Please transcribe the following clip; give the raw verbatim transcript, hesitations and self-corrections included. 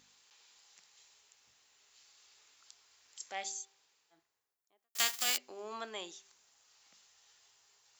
Спасибо. Это такой умный.